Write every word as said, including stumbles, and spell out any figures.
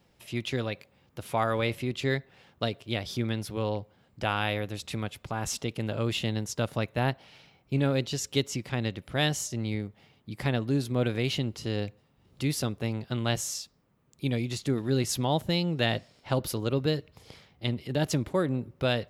future, like the faraway future, like, yeah, humans will die or there's too much plastic in the ocean and stuff like that, you know, it just gets you kind of depressed and you, you kind of lose motivation to do something unless, you know, you just do a really small thing that helps a little bit. And that's important, but